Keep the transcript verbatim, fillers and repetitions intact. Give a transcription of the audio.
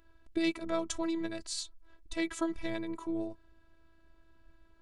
Bake about twenty minutes. Take from pan and cool.